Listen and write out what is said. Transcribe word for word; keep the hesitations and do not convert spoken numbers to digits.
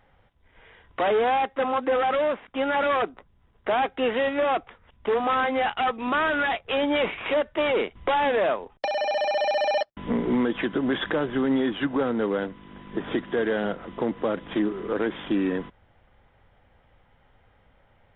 Поэтому белорусский народ так и живет в тумане обмана и нищеты. Павел. Значит, высказывание Зюганова, секретаря Компартии России.